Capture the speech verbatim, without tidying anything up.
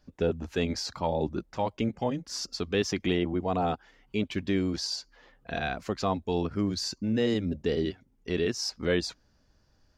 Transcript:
the, the things called the talking points. So basically we want to introduce, uh, for example, whose name day it is, very